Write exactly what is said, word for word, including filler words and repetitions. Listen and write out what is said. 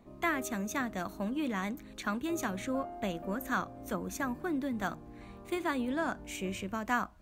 大墙下的红玉兰、长篇小说《北国草》、走向混沌等。非凡娱乐实时报道。